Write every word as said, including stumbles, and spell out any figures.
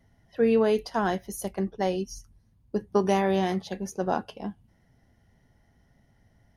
three-way tie for second place with Bulgaria and Czechoslovakia.